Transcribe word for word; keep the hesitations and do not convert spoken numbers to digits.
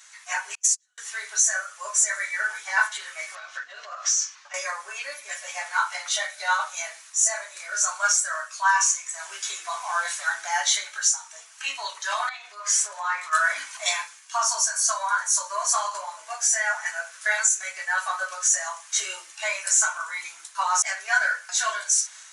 at least two to three percent of the books every year. We have to to make room for new books. They are weeded if they have not been checked out in seven years, unless they're a classic, then we keep them, or if they're in bad shape or something. People donate books to the library, and puzzles and so on, and so those all go on the book sale, and the friends make enough on the book sale to pay the summer reading cost and the other children's